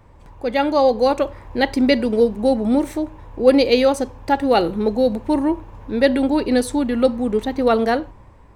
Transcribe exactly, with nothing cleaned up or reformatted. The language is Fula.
ko janngowo goto natti beddu goobu murfu woni e yoosa tatiwal mo goobu purru beddu ngu ina suudi lobbudu tatiwal ngal